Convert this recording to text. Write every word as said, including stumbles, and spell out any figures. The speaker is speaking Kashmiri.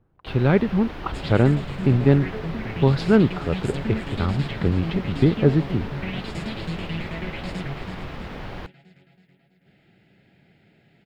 کھلاڑین ہند افسرن تہندین فٲصلن خٲطرٕ احترامٕچ کمی چھِ بے عزتی۔